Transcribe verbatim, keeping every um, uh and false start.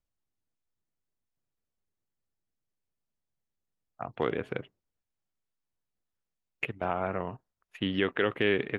Ah, podría ser. Claro. Sí, yo creo que